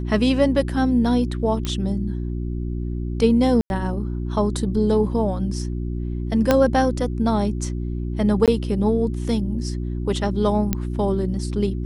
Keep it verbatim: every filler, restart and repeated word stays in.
have even become night watchmen. They know now how to blow horns, and go about at night and awaken old things which have long fallen asleep.